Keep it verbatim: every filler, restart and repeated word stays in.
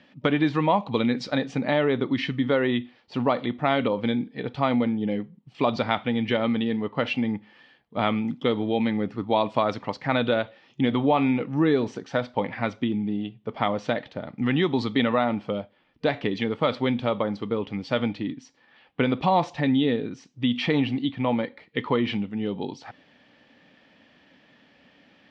But it is remarkable, and it's and it's an area that we should be very sort of rightly proud of. And in, at a time when, you know, floods are happening in Germany and we're questioning um, global warming with, with wildfires across Canada, you know, the one real success point has been the the power sector. And renewables have been around for decades. You know, the first wind turbines were built in the seventies. But in the past ten years, the change in the economic equation of renewables